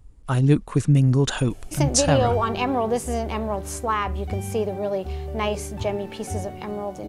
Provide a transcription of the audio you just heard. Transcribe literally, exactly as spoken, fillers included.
I look with mingled hope and terror. Recent video on emerald. This is an emerald slab. You can see the really nice gemmy pieces of emerald in